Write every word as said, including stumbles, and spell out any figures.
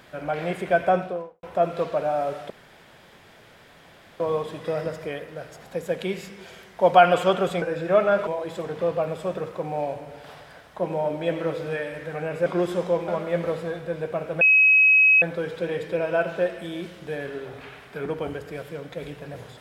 magnífica tanto, tanto para todos y todas las que, las que estáis aquí, como para nosotros en Girona como, y sobre todo para nosotros como, como miembros de, de la Universidad, incluso como miembros de, del Departamento de Historia e Historia del Arte y del, del grupo de investigación que aquí tenemos.